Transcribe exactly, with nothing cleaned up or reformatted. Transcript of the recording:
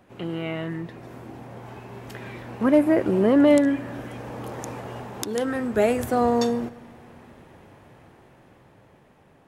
and what is it? Lemon, lemon basil.